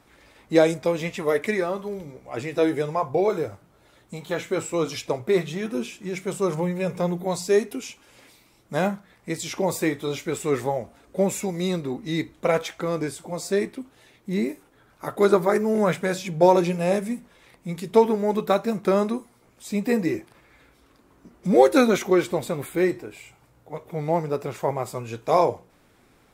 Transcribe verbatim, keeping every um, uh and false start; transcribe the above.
E aí então a gente vai criando, um, a gente está vivendo uma bolha em que as pessoas estão perdidas e as pessoas vão inventando conceitos, né? Esses conceitos as pessoas vão consumindo e praticando esse conceito e a coisa vai numa espécie de bola de neve em que todo mundo está tentando se entender. Muitas das coisas que estão sendo feitas com o nome da transformação digital